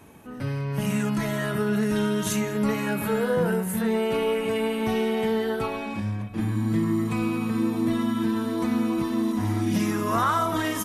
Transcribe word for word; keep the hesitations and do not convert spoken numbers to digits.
You never lose, you never fail. You always